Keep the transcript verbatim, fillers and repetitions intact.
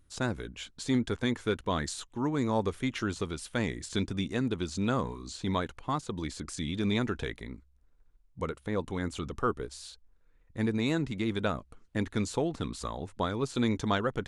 Savage seemed to think that by screwing all the features of his face into the end of his nose he might possibly succeed in the undertaking. But it failed to answer the purpose, and in the end he gave it up and consoled himself by listening to my repetition